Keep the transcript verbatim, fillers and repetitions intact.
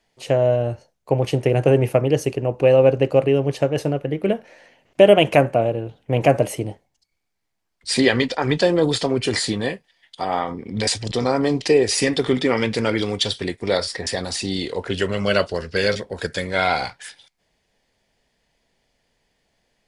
muchas, con muchos integrantes de mi familia, así que no puedo ver de corrido muchas veces una película, pero me encanta ver, me encanta el cine. Sí, a mí, a mí también me gusta mucho el cine. Ah, desafortunadamente, siento que últimamente no ha habido muchas películas que sean así, o que yo me muera por ver, o que tenga